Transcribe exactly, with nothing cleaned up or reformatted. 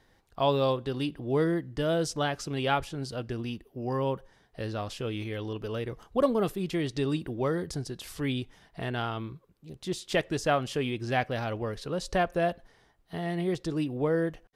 Although delete word does lack some of the options of delete world, as I'll show you here a little bit later. What I'm going to feature is delete word since it's free, and um, just check this out and show you exactly how it works. So let's tap that, and here's delete word.